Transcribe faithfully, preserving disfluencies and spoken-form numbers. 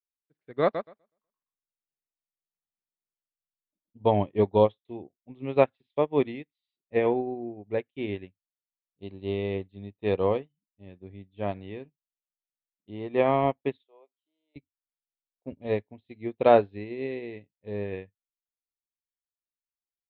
Você gosta? Bom, eu gosto um dos meus artistas favoritos é o Black Alien. Ele é de Niterói, é do Rio de Janeiro, e ele é uma pessoa que con- é, conseguiu trazer é,